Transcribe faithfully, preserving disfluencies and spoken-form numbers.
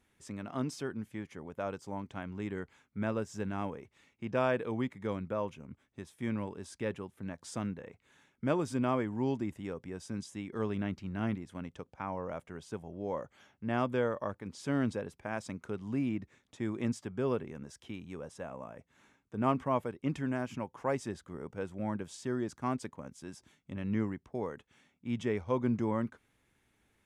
facing an uncertain future without its longtime leader, Meles Zenawi. He died a week ago in Belgium. His funeral is scheduled for next Sunday. Meles Zenawi ruled Ethiopia since the early nineteen nineties when he took power after a civil war. Now there are concerns that his passing could lead to instability in this key U S ally. The nonprofit International Crisis Group has warned of serious consequences in a new report. E J Hogendoorn